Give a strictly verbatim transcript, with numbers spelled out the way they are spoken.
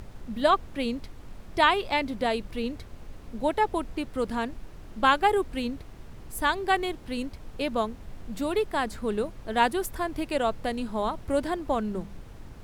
Block print, tie and dye print, gotapatti প্রধান, Bagru print, Sanganer print এবং জরি কাজ হল রাজস্থান থেকে রপ্তানি হওয়া প্রধান পণ্য।